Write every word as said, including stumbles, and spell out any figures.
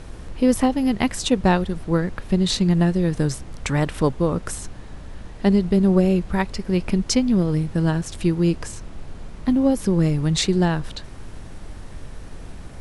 He was having an extra bout of work finishing another of those dreadful books, and had been away practically continually the last few weeks, and was away when she left.